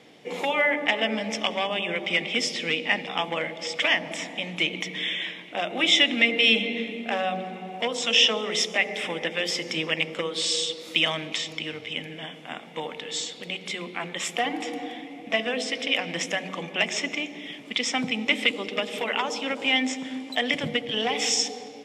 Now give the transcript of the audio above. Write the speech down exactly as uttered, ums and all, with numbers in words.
Core elements of our European history and our strength, indeed. Uh, we should maybe um, also show respect for diversity when it goes beyond the European uh, borders. We need to understand diversity, understand complexity, which is something difficult, but for us Europeans, a little bit less